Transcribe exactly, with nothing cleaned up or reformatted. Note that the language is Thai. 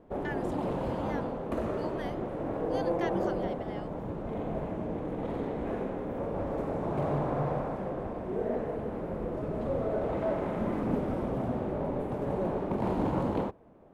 อ่านหนังสือเงียบรู้ไหมเรื่องนั้นกลายเป็นข่าวใหญ่ไปแล้ว